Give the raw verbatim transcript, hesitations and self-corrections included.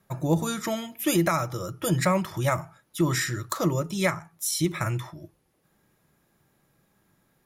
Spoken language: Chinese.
国徽中最大的盾章图样就是克罗地亚棋盘图。